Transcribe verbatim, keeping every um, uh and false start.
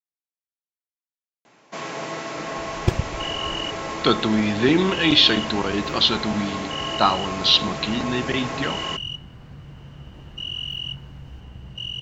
Dydw i ddim eisiau dweud os ydw i dal yn ysmygu neu beidio.